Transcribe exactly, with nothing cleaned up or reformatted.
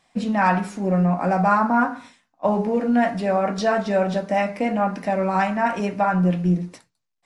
originali furono Alabama, Auburn, Georgia, Georgia Tech, North Carolina e Vanderbilt.